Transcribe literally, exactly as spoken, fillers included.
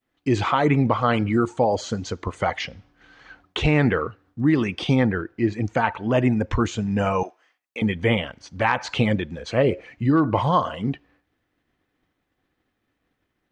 is hiding behind your false sense of perfection. Candor, really candor, is in fact letting the person know in advance. That's candidness. Hey, you're behind.